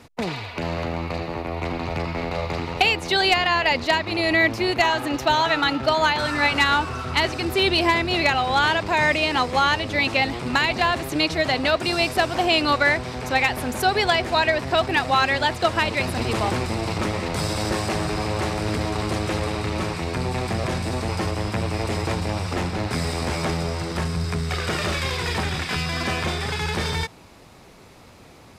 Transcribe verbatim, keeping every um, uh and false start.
Hey, it's Juliet out at Joppy Nooner two thousand twelve. I'm on Gull Island right now. As you can see behind me, we got a lot of partying, a lot of drinking. My job is to make sure that nobody wakes up with a hangover. So I got some Sobe Life water with coconut water. Let's go hydrate some people.